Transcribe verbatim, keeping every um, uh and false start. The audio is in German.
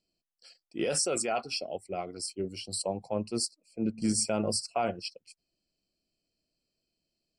Die erste asiatische Auflage des Eurovision Song Contest findet dieses Jahr in Australien statt.